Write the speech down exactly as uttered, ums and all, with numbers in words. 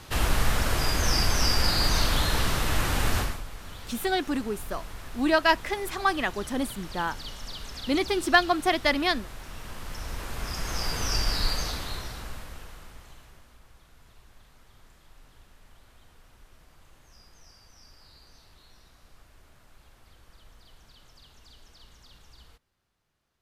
기승을 부리고 있어 우려가 큰 상황이라고 전했습니다. 맨해튼 지방검찰에 따르면